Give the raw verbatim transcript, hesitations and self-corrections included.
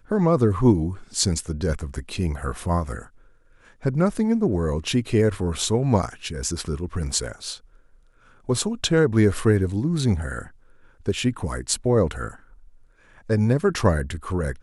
Her mother, who, since the death of the king her father, had nothing in the world she cared for so much as this little princess, was so terribly afraid of losing her that she quite spoiled her, and never tried to correct